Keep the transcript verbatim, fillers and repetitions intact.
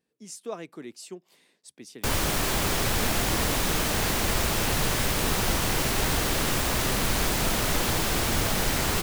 Histoire et collection spécialisée.